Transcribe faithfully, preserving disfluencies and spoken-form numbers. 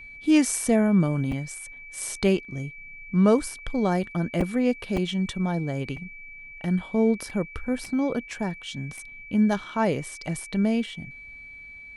He is ceremonious, stately, most polite on every occasion to my lady, and holds her personal attractions in the highest estimation.